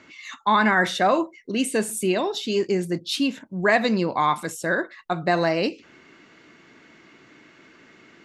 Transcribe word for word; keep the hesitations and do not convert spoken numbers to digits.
On our show, Lisa Seal, she is the Chief Revenue Officer of Belay.